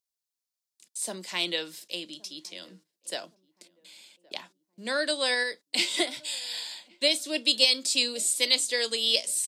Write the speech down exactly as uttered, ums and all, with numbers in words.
some kind of A B T tune. So, yeah. Nerd alert. This would begin to sinisterly